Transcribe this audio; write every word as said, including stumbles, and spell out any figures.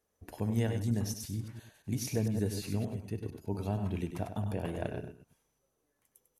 Aux premières dynasties, l'islamisation était au programme de l'État impérial.